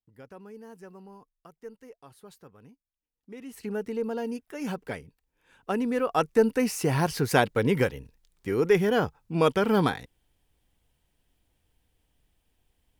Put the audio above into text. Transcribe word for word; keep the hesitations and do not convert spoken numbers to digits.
गत महिना जब म अत्यन्तै अस्वस्थ बनेँ, मेरी श्रीमतीले मलाई निकै हप्काइन् अनि मेरो अत्यन्तै स्याहार सुसार पनि गरिन्। त्यो देखेर म त रमाएँ।